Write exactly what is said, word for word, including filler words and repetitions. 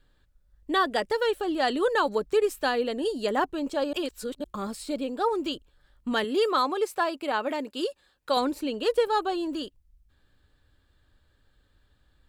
నా గత వైఫల్యాలు నా ఒత్తిడి స్థాయిలని ఎలా పెంచాయో చూస్తే ఆశ్చర్యంగా ఉంది. మళ్ళీ మామూలు స్థాయికి రావడానికి కౌన్సెలింగే జవాబయింది.